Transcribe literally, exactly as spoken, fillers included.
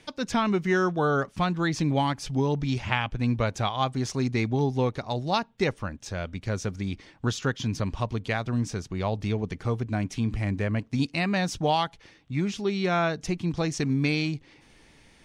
the time of year where fundraising walks will be happening, but uh, obviously they will look a lot different uh, because of the restrictions on public gatherings as we all deal with the COVID nineteen pandemic. The M S Walk, usually uh, taking place in May,